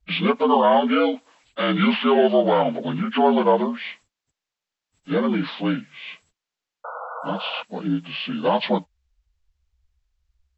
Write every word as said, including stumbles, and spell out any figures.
sniffing around you, and you feel overwhelmed. But when you join with others, the enemy flees. That's what you need to see. That's what